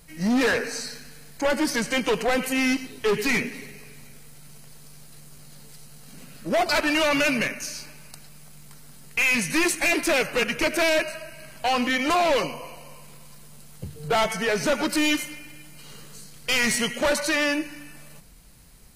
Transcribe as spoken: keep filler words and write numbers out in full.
years, twenty sixteen to twenty eighteen. What are the new amendments? Is this M T E F predicated on the loan that the executive is requesting